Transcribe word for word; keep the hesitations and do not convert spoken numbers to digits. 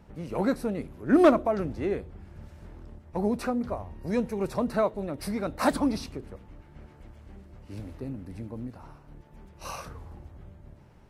이 여객선이 얼마나 빠른지. 아, 그거 어떻게 합니까? 우연적으로 전태해갖고 그냥 주기관 다 정지시켰죠. 이미 때는 늦은 겁니다. 아휴,